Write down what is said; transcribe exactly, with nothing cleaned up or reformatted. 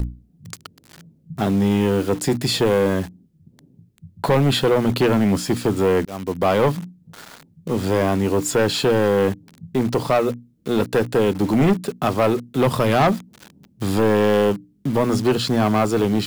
אני רציתי שכל מי שלא מכיר, אני מוסיף את זה גם בביוב, ואני רוצה שאם תוכל לתת דוגמית, אבל לא חייב, ובוא נסביר שנייה מה זה למי